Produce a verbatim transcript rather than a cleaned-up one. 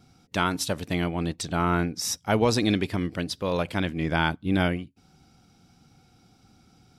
danced everything I wanted to dance. I wasn't going to become a principal. I kind of knew that, you know.